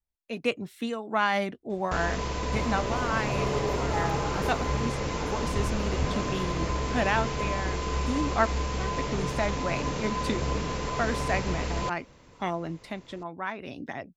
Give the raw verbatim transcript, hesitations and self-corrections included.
it didn't feel right or it didn't align or I felt like these voices needed to be put out there, you are perfectly segue into the first segment I like call intentional writing, that